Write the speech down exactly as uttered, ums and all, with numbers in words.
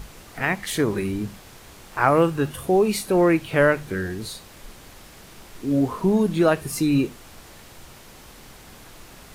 actually, out of the Toy Story characters, who would you like to see